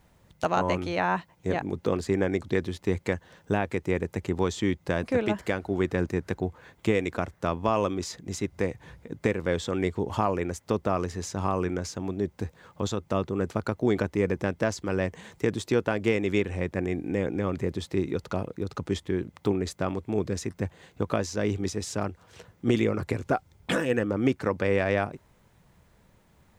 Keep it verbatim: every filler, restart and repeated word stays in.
on. tekijää. Ja, ja, mutta on siinä niin kuin tietysti ehkä lääketiedettäkin voi syyttää, että Kyllä. pitkään kuviteltiin, että kun geenikartta on valmis, niin sitten terveys on niin kuin hallinnassa, totaalisessa hallinnassa, mutta nyt osoittautunut, että vaikka kuinka tiedetään täsmälleen, tietysti jotain geenivirheitä, niin ne, ne on tietysti, jotka, jotka pystyy tunnistamaan, mutta muuten sitten jokaisessa ihmisessä on miljoona kertaa enemmän mikrobeja ja